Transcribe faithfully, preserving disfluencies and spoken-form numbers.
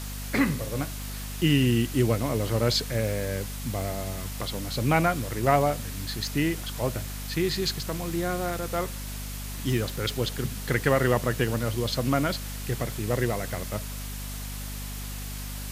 Perdona. I, i bueno, aleshores eh, va passar una setmana, no arribava, vam insistir, escolta, sí, sí, és que està molt liada ara, tal, i després pues, cre crec que va arribar pràcticament les dues setmanes que per fi va arribar la carta.